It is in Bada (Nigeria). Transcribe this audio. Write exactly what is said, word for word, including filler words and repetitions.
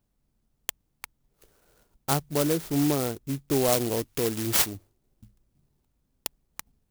Akbole suma ito wawuga otolifu.